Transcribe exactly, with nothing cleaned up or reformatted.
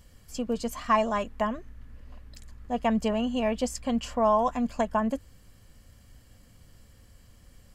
So you would just highlight them like I'm doing here. Just control and click on the